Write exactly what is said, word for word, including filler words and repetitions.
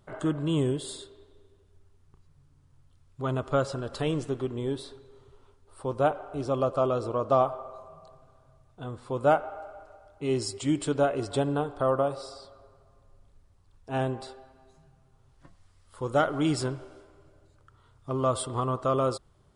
good news, when a person attains the good news, for that is Allah Ta'ala's rada, and for that is, due to that is Jannah, paradise, and for that reason Allah Subhanahu wa Ta'ala's